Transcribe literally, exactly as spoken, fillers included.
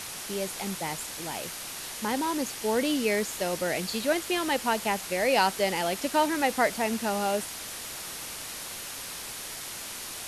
happiest and best life. My mom is forty years sober, and she joins me on my podcast very often. I like to call her my part-time co-host.